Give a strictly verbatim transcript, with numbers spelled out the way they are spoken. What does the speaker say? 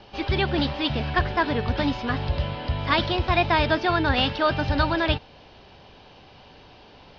出力について深く探ることにします。再建された江戸城の影響とその後の歴